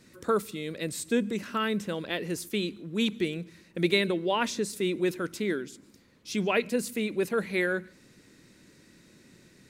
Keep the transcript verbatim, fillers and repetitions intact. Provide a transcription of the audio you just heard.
perfume and stood behind him at his feet, weeping, and began to wash his feet with her tears. She wiped his feet with her hair